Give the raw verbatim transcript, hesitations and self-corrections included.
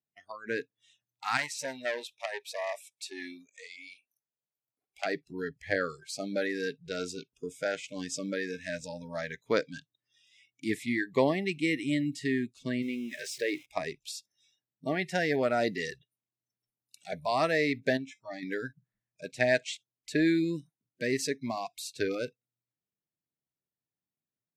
heard it. I send those pipes off to a pipe repairer, somebody that does it professionally, somebody that has all the right equipment. If you're going to get into cleaning estate pipes, let me tell you what I did. I bought a bench grinder, attached two basic mops to it,